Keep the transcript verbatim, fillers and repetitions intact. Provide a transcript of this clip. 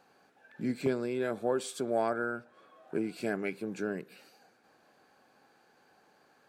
You can lead a horse to water, but you can't make him drink.